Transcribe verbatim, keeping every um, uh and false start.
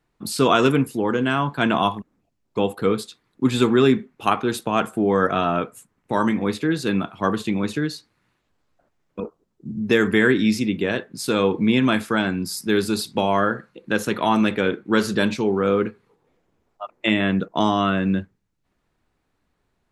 So I live in Florida now, kind of off of the Gulf Coast, which is a really popular spot for uh, farming oysters and harvesting oysters. They're very easy to get. So me and my friends, there's this bar that's like on like a residential road, and on